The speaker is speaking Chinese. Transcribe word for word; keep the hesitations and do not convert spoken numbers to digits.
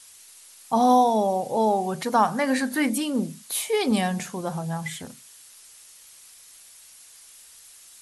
哦哦，我知道，那个是最近去年出的，好像是。